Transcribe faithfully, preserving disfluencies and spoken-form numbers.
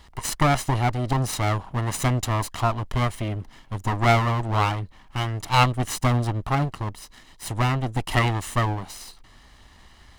but scarcely had he done so when the centaurs caught the perfume of the railroad wine, and, armed with stones and pine clubs, surrounded the cave of Pholus.